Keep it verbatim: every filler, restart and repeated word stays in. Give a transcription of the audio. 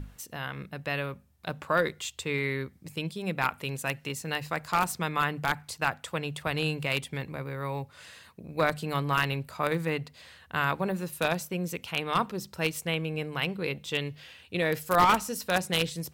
um, a better approach to thinking about things like this. And if I cast my mind back to that twenty twenty engagement where we were all working online in COVID, uh, one of the first things that came up was place naming and language. And, you know, for us as First Nations